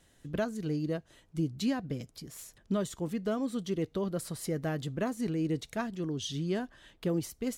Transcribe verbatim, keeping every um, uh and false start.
Brasileira de Diabetes. Nós convidamos o diretor da Sociedade Brasileira de Cardiologia, que é um especialista